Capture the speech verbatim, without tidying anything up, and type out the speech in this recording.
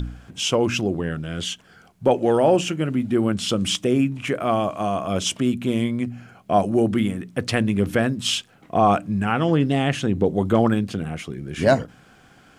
social awareness. But we're also going to be doing some stage uh, uh, speaking. Uh, we'll be attending events, uh, not only nationally, but we're going internationally this yeah. year.